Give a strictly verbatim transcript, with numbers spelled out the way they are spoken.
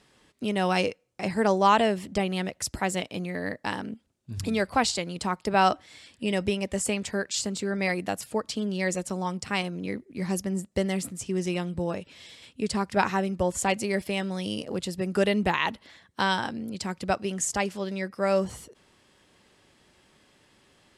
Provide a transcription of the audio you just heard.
you know, I, I heard a lot of dynamics present in your, um, mm-hmm. in your question. You talked about, you know, being at the same church since you were married. That's fourteen years. That's a long time. And your, your husband's been there since he was a young boy. You talked about having both sides of your family, which has been good and bad. Um, you talked about being stifled in your growth.